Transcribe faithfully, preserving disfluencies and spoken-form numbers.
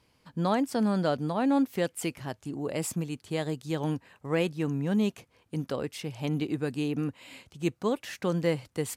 neunzehnhundertneunundvierzig hat die U S-Militärregierung Radio Munich in deutsche Hände übergeben. Die Geburtsstunde des